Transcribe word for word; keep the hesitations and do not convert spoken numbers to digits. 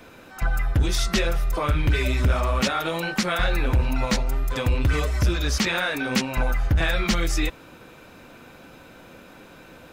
Wish death upon me, Lord, I don't cry no more. Don't look to the sky no more. Have mercy.